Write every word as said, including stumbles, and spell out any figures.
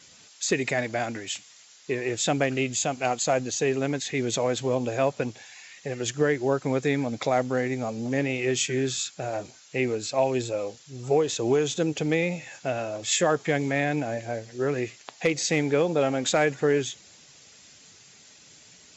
city-county boundaries. If somebody needed something outside the city limits, he was always willing to help, and, and it was great working with him on collaborating on many issues. Uh, he was always a voice of wisdom to me, a sharp young man. I, I really hate to see him go, but I'm excited for his